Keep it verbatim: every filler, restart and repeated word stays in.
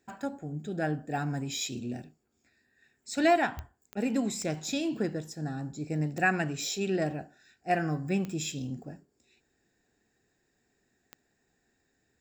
tratto appunto dal dramma di Schiller. Solera ridusse a cinque i personaggi, che nel dramma di Schiller erano venticinque.